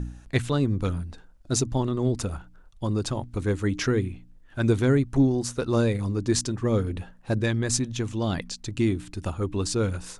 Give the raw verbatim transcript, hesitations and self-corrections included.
A flame burned, as upon an altar, on the top of every tree, and the very pools that lay on the distant road had their message of light to give to the hopeless earth.